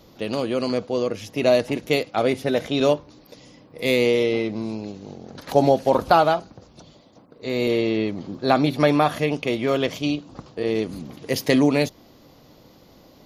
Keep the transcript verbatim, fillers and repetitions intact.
No, yo no me puedo resistir a decir que habéis elegido eh, como portada eh, la misma imagen que yo elegí eh, este lunes